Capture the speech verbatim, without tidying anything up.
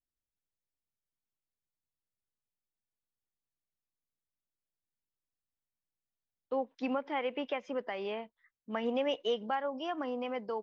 तो कीमोथेरेपी कैसी बताइए? महीने में एक बार होगी या महीने में दो?